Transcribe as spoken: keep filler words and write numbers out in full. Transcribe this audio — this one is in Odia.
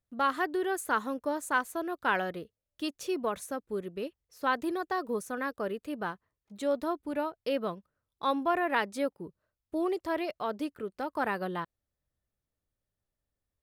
ବାହାଦୁର ଶାହଙ୍କ ଶାସନ କାଳରେ କିଛି ବର୍ଷ ପୂର୍ବେ ସ୍ୱାଧୀନତା ଘୋଷଣା କରିଥିବା ଯୋଧପୁର ଏବଂ ଅମ୍ବର ରାଜ୍ୟକୁ ପୁଣିଥରେ ଅଧିକୃତ କରାଗଲା ।